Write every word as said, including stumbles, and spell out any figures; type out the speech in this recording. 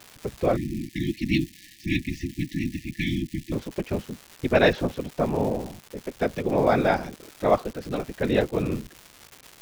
actual el objetivo sería que el circuito identifique cualquier sospechoso, y para eso nosotros estamos expectantes cómo va la, el trabajo que está haciendo la Fiscalía con